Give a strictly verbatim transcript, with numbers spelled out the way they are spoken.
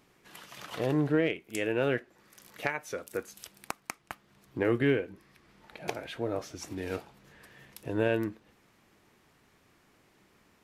And great, yet another catsup that's no good. Gosh, what else is new? And then